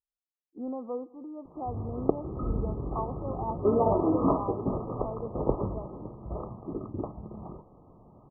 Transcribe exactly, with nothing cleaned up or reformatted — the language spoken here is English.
University of Tasmania students also asked to be recognized as part of this event.